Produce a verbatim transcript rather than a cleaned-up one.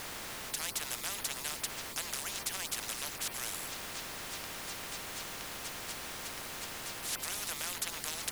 Tighten the mounting nut and re-tighten the lock screw. Screw the mounting bolt